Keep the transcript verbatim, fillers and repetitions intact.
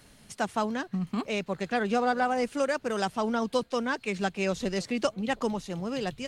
esta fauna, uh-huh. eh, porque claro, yo hablaba de flora, pero la fauna autóctona, que es la que os he descrito, mira cómo se mueve la tierra.